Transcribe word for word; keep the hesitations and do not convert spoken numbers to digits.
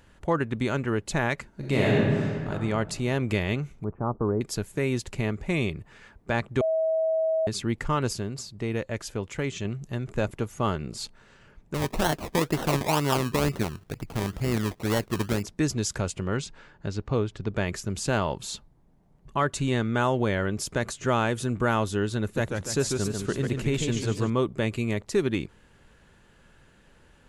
reported to be under attack, again, by the R T M gang, which operates a phased campaign, backdoor reconnaissance, data exfiltration, and theft of funds. The attack focused on online banking, but the campaign was directed against business customers as opposed to the banks themselves. R T M malware inspects drives and browsers and affected systems for indications of remote banking activity.